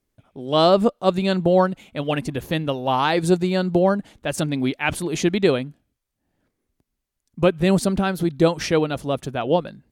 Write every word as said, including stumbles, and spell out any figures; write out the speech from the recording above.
love of the unborn and wanting to defend the lives of the unborn. That's something we absolutely should be doing. But then sometimes we don't show enough love to that woman.